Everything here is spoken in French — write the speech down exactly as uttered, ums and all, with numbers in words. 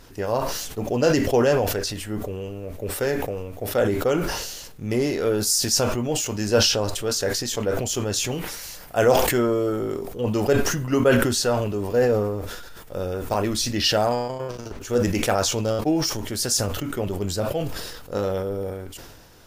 et cetera. Donc on a des problèmes en fait, si tu veux, qu'on qu'on fait, qu'on qu'on fait à l'école, mais euh, c'est simplement sur des achats, tu vois, c'est axé sur de la consommation, alors que on devrait être plus global que ça, on devrait euh, euh, parler aussi des charges, tu vois, des déclarations d'impôts. Je trouve que ça c'est un truc qu'on devrait nous apprendre. Euh,